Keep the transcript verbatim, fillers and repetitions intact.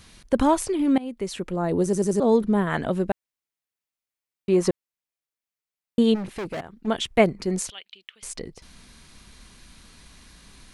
The parson who made this reply was an old man of about years of lean figure, much bent and slightly twisted.